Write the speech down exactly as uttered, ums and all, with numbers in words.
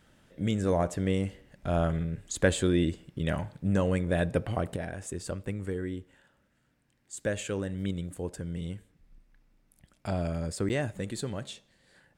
It means a lot to me, um, especially, you know, knowing that the podcast is something very special and meaningful to me. Uh, so yeah, thank you so much.